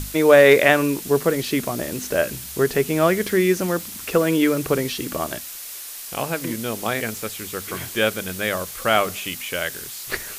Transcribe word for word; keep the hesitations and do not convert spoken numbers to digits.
anyway, and we're putting sheep on it instead. We're taking all your trees and we're killing you and putting sheep on it. I'll have you know, my ancestors are from Devon and they are proud sheep shaggers.